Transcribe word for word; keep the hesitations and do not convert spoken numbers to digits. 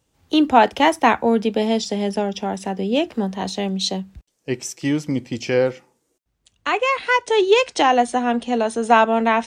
این پادکست در اردیبهشت هزار و چهارصد و یک منتشر میشه. Excuse me teacher. اگر حتی یک جلسه هم کلاس زبان رفت